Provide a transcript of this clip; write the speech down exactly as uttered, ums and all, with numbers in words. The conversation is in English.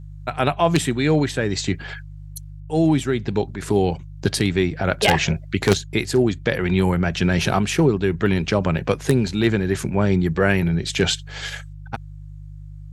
and obviously we always say this to you, always read the book before the T V adaptation, yeah. because it's always better in your imagination. I'm sure he'll do a brilliant job on it, but things live in a different way in your brain, and it's just